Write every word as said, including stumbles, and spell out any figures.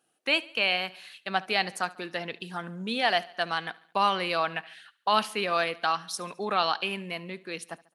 tekee, ja mä tiedän, että sä oot kyllä tehnyt ihan mielettömän paljon asioita sun uralla ennen nykyistä